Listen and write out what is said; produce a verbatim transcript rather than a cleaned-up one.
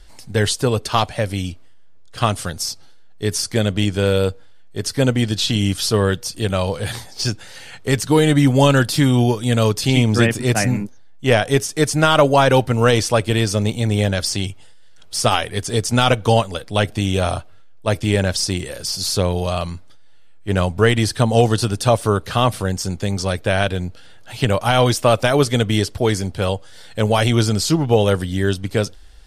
they're still a top-heavy conference. It's going to be the it's going to be the Chiefs, or it's you know, it's, just, it's going to be one or two you know teams. It's, it's yeah, it's it's not a wide open race like it is on the in the N F C side. It's it's not a gauntlet like the uh, like the N F C is. So um, you know, Brady's come over to the tougher conference and things like that, and you know, I always thought that was going to be his poison pill, and why he was in the Super Bowl every year is because